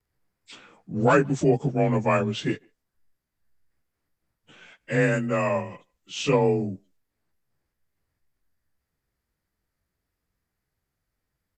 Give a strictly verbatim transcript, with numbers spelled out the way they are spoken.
right before coronavirus hit. And uh, so